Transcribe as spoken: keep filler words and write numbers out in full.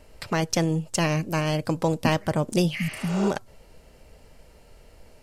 ខ្មែរចិនចាដែលកំពុងតែប្រពៃនេះ